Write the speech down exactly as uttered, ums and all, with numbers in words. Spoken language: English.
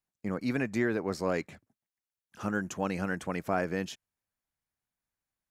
you know, even a deer that was like one twenty, one twenty-five inch,